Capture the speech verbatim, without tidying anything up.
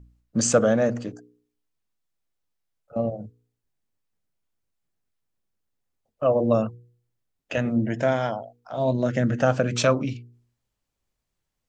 من السبعينات كده. اه. اه والله. كان بتاع اه والله كان بتاع فريد شوقي.